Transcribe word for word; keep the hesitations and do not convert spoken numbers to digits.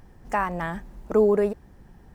การนะรู้หรือ